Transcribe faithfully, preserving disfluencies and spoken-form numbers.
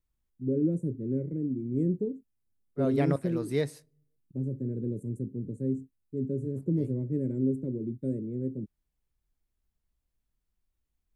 vuelvas a tener rendimientos. Pero ya no de los diez. Vas a tener de los once punto seis. Y entonces es como okay. se va generando esta bolita de nieve.